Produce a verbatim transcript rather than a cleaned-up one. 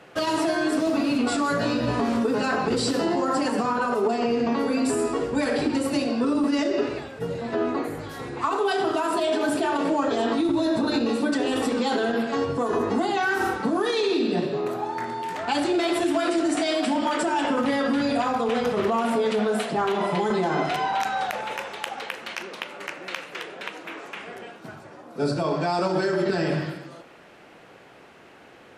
Dancers will be eating shortly. We've got Bishop Cortez Vaughn on the way. Reese, we're gonna keep this thing moving. All the way from Los Angeles, California, if you would please put your hands together for Rare Breed. As he makes his way to the stage one more time for Rare Breed, all the way from Los Angeles, California. Let's go. God over everything.